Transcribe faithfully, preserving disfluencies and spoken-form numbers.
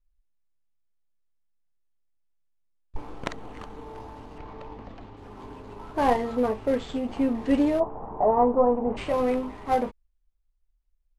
Hi, this is my first YouTube video, and I'm going to be showing how to